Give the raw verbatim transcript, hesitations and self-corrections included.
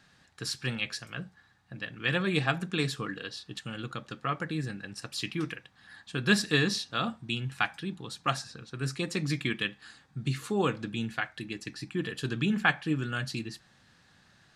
the Spring X M L. And then wherever you have the placeholders, it's going to look up the properties and then substitute it. So this is a Bean Factory post processor. So this gets executed before the Bean Factory gets executed. So the Bean Factory will not see this